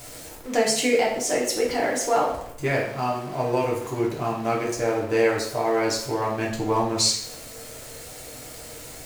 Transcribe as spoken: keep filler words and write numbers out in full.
those two episodes with her as well. Yeah, um, a lot of good um, nuggets out of there as far as for our mental wellness.